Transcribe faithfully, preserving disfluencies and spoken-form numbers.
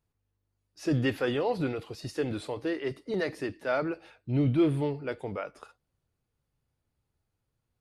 Cette défaillance de notre système de santé est inacceptable, nous devons la combattre.